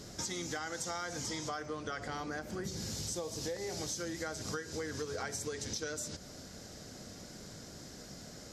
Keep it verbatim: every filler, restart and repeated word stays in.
Team Dymatize and Team Bodybuilding dot com athlete. So today I'm going to show you guys a great way to really isolate your chest.